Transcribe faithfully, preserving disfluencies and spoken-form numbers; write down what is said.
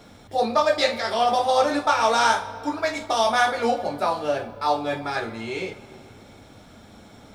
ผมต้องไปเปลี่ยนกับกรปภด้วยหรือเปล่าล่ะคุณไม่ติดต่อมาไม่รู้ผมจะเอาเงินเอาเงินมาเดี๋ยวนี้